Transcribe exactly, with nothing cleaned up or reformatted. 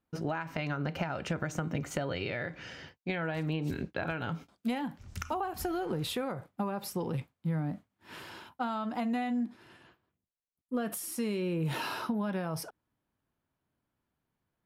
laughing on the couch over something silly, or, you know what I mean? I don't know. Yeah. Oh, absolutely. Sure. Oh, absolutely. You're right. Um, and then let's see what else.